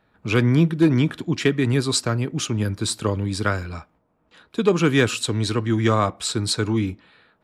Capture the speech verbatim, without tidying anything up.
że nigdy nikt u ciebie nie zostanie usunięty z tronu Izraela. Ty dobrze wiesz, co mi zrobił Joab, syn Serui,